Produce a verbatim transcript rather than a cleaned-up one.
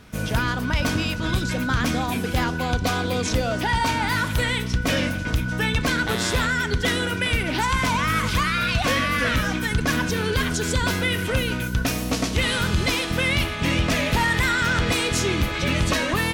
Try to make people lose their mind, don't be careful, don't lose yours. Hey, think, think, think about what you're trying to do to me. Hey, hey, hey, think about you, let yourself be free. You need me, and I need you.